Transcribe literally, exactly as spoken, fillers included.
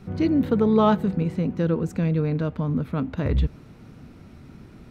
Didn't for the life of me think that it was going to end up on the front page.